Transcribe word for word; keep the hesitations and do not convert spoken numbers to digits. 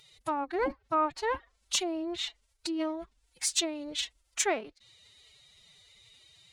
bargain, barter, change, deal, exchange, trade.